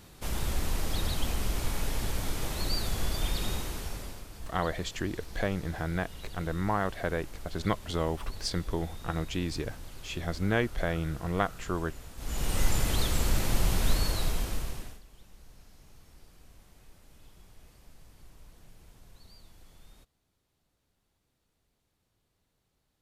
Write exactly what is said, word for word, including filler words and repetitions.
Our history of pain in her neck and a mild headache that is not resolved with simple analgesia. She has no pain on lateral re-